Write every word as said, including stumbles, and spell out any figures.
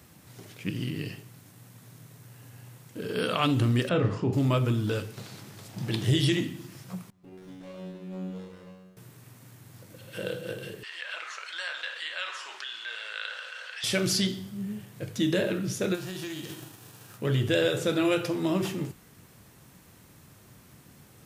في عندهم يأرخوا هما بال بالهجري، لا لا يأرخوا بالشمسي ابتداء بالسنة الهجرية، ولذا سنواتهم ماهوش